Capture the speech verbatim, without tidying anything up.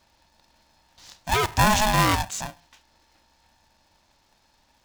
Мне тоже нравится.